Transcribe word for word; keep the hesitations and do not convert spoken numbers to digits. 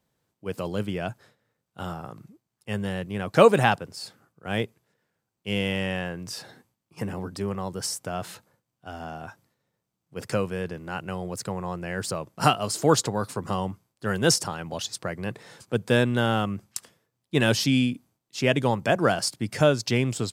with Olivia. Um, and then, you know, COVID happens, right? And, you know, we're doing all this stuff uh, with COVID and not knowing what's going on there. So I was forced to work from home during this time while she's pregnant. But then, um, you know, she she had to go on bed rest because James was